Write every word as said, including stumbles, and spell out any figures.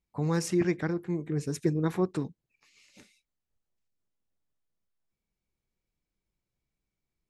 ¿Cómo así, Ricardo, que, me que me estás pidiendo una foto?